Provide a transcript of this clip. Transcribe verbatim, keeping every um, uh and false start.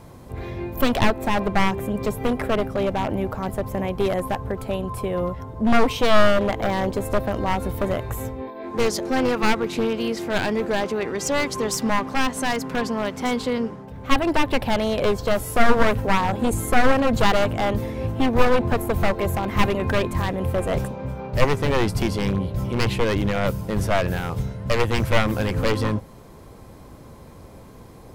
Think outside the box and just think critically about new concepts and ideas that pertain to motion and just different laws of physics. There's plenty of opportunities for undergraduate research. There's small class size, personal attention. Having Doctor Kenny is just so worthwhile. He's so energetic and he really puts the focus on having a great time in physics. Everything that he's teaching, he makes sure that you know it inside and out. Everything from an equation